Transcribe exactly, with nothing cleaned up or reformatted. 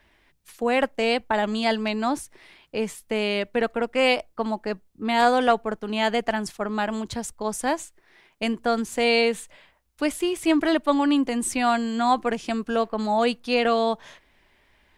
fuerte, para mí al menos, este, pero creo que como que me ha dado la oportunidad de transformar muchas cosas. Entonces, pues sí, siempre le pongo una intención, ¿no? Por ejemplo, como hoy quiero